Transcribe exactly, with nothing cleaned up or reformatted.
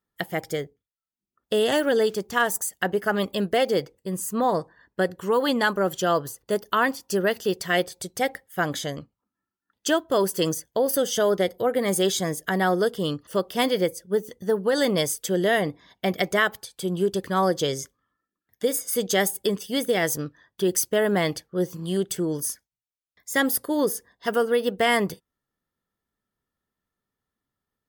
affected. A I-related tasks are becoming embedded in small but growing number of jobs that aren't directly tied to tech function. Job postings also show that organizations are now looking for candidates with the willingness to learn and adapt to new technologies. This suggests enthusiasm to experiment with new tools. Some schools have already banned